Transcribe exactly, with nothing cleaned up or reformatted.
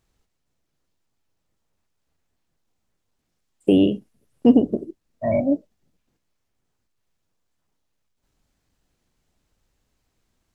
Sí. A ver.